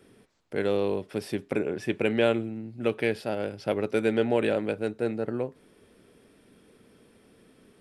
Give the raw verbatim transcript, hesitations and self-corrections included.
Pero pues si, pre- si premian lo que es sa- saberte de memoria en vez de entenderlo,